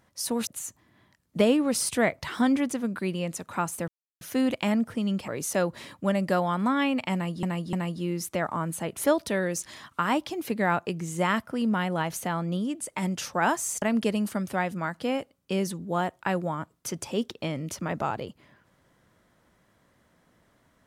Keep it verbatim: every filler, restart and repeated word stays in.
sources. They restrict hundreds of ingredients across their food and cleaning categories. So when I go online and I, and I, and I use their on-site filters, I can figure out exactly my lifestyle needs and trust what I'm getting from Thrive Market is what I want to take into my body.